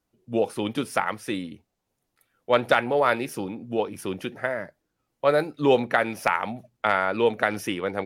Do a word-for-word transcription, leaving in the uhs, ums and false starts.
บวก ศูนย์จุดสามสี่ วันจันทร์เมื่อวานนี้ศูนย์บวกอีก ศูนย์จุดห้า เพราะนั้นรวมกันสามอ่ารวมกันสี่วันท